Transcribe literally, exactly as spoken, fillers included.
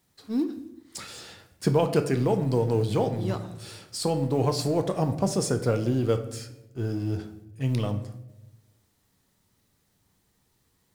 Mm. Tillbaka till London och John. Ja. Som då har svårt att anpassa sig till det här livet i England.